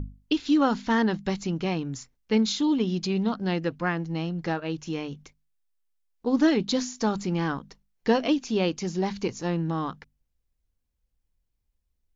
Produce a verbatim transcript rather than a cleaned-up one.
If you are a fan of betting games, then surely you do not know the brand name Go eighty-eight. Although just starting out, Go eighty-eight has left its own mark.